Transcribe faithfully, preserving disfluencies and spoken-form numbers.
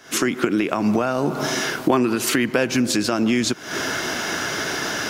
frequently unwell. One of the three bedrooms is unusable.